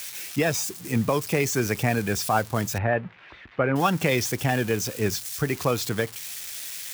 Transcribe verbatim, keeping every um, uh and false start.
Yes, in both cases, a candidate is five points ahead. But in one case, the candidate is, is pretty close to victory.